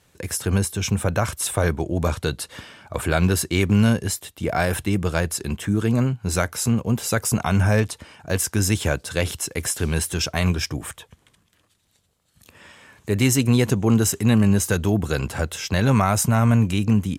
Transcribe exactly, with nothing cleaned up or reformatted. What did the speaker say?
extremistischen Verdachtsfall beobachtet. Auf Landesebene ist die AfD bereits in Thüringen, Sachsen und Sachsen-Anhalt als gesichert rechtsextremistisch eingestuft. Der designierte Bundesinnenminister Dobrindt hat schnelle Maßnahmen gegen die